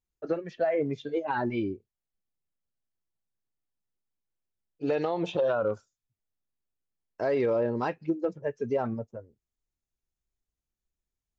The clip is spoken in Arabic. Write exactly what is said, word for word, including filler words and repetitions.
بس انا مش لاقي مش لاقيها عليه. لان هو مش هيعرف. ايوه ايوه، انا معاك جدا في الحته دي عامه.